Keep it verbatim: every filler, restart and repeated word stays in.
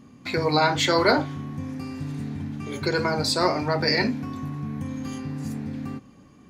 pure lamb shoulder with a good amount of salt and rub it in.